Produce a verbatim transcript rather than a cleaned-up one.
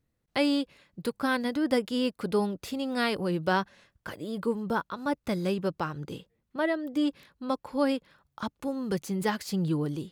ꯑꯩ ꯗꯨꯀꯥꯟ ꯑꯗꯨꯗꯒꯤ ꯈꯨꯗꯣꯡꯊꯤꯅꯤꯡꯉꯥꯏ ꯑꯣꯏꯕ ꯀꯔꯤꯒꯨꯝꯕ ꯑꯃꯠꯇ ꯂꯩꯕ ꯄꯥꯝꯗꯦ ꯃꯔꯝꯗꯤ ꯃꯈꯣꯏ ꯑꯄꯨꯝꯕ ꯆꯤꯟꯖꯥꯛꯁꯤꯡ ꯌꯣꯜꯂꯤ꯫